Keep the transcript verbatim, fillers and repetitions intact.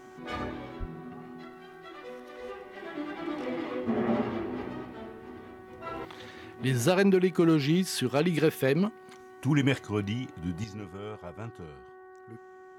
Les arènes de l'écologie sur Aligre F M. Tous les mercredis de dix-neuf heures à vingt heures.